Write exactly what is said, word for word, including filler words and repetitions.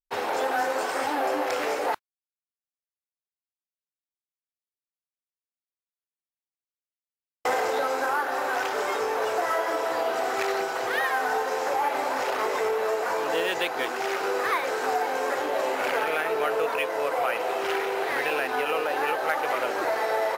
दिख गई line one two three four five middle line yellow line yellow flag के बगल में।